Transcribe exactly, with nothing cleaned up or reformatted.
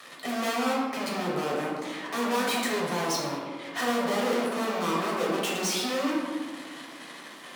And now, continued Martin, I want you to advise me. Had I better inform Mama that Richard is here?